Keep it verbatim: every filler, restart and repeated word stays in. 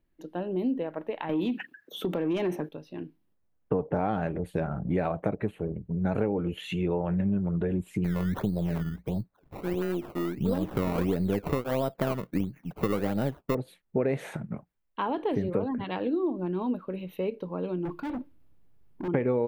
Totalmente. Aparte, ahí súper bien esa actuación. Total, o sea, y Avatar que fue una revolución en el mundo del cine en su momento. Sí, sí. No, pero viendo esto de Avatar y, y que lo gana por, por eso, ¿no? ¿Avatar llegó a Siento, ganar algo? ¿Ganó mejores efectos o algo en Oscar? ¿O no? pero